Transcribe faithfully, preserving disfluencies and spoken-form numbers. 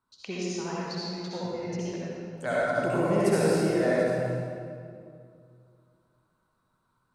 case scenarios, som vi tror bliver tilfældet. Ja, du kommer lige til at sige, at